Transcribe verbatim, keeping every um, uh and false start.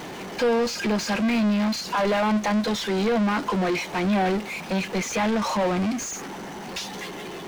Todos los armenios hablaban tanto su idioma como el español, en especial los jóvenes.